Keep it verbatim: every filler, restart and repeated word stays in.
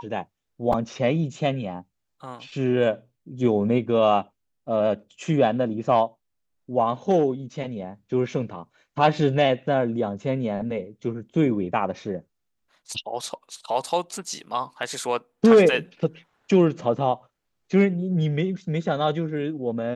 时代，往前一千年是有那个呃屈原的《离骚》，往后一千年就是盛唐，他是在那两千年内就是最伟大的诗人。曹操，曹操自己吗？还是说他是在？对，就是曹操，就是你你没没想到，就是我们